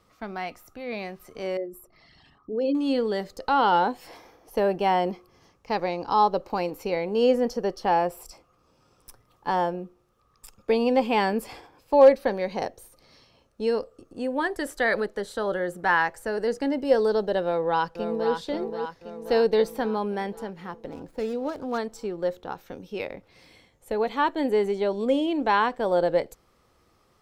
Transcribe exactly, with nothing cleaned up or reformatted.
from my experience is when you lift off, so again, covering all the points here, knees into the chest, um, bringing the hands forward from your hips. You, you want to start with the shoulders back, so there's going to be a little bit of a rocking a motion, rocking, rocking, so there's some momentum happening. So you wouldn't want to lift off from here. So what happens is, is you'll lean back a little bit.